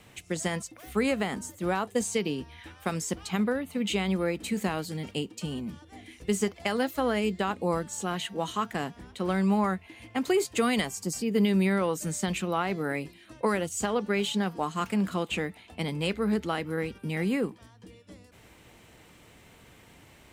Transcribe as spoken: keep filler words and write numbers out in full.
presents free events throughout the city from September through January two thousand eighteen. Visit lfla.org slash Oaxaca to learn more, and please join us to see the new murals in Central Library or at a celebration of Oaxacan culture in a neighborhood library near you.